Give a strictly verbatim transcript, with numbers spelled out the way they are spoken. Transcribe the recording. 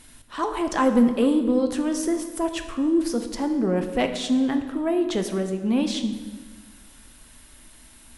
How had I been able to resist such proofs of tender affection and courageous resignation?